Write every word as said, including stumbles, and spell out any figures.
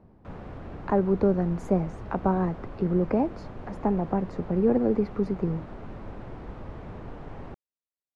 El botó d'encès, apagat i bloqueig està en la part superior del dispositiu.